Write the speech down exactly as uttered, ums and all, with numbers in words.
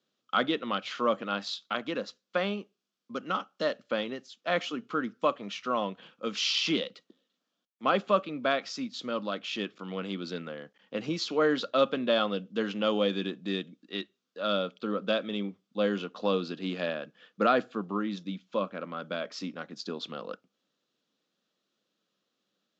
I get into my truck and I, I get a faint, but not that faint. It's actually pretty fucking strong of shit. My fucking backseat smelled like shit from when he was in there. And he swears up and down that there's no way that it did it uh, through that many layers of clothes that he had. But I Febrezed the fuck out of my backseat and I could still smell it.